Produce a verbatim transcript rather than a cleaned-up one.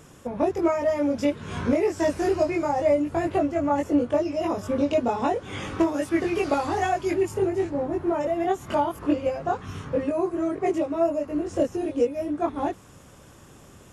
बहुत मारा है मुझे, मेरे ससुर को भी मारा है। इनफैक्ट हम जब वहाँ से निकल गए हॉस्पिटल के बाहर, तो हॉस्पिटल के बाहर आके भी उसने मुझे बहुत मारा है। मेरा स्कार्फ खुल गया था, लोग रोड पे जमा हो गए थे, मेरे ससुर गिर गए, उनका हाथ